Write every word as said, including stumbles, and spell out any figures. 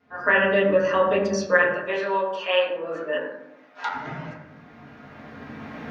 credited with helping to spread the visual kei movement.